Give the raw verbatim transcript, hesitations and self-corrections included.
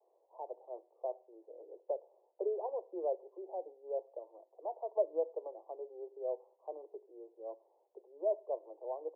have a ton of trust in these areas. But but it would almost be like if we had the U S government. I'm not talking about U S government one hundred years ago, one hundred fifty years ago, but the U S government, along with